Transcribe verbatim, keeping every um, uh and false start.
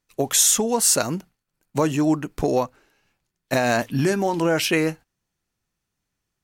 Och såsen var gjord på eh, Le Montrachet,